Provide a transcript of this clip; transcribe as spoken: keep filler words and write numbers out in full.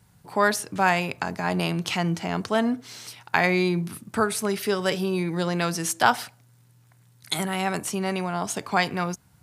course by a guy named Ken Tamplin. I personally feel that he really knows his stuff, and I haven't seen anyone else that quite knows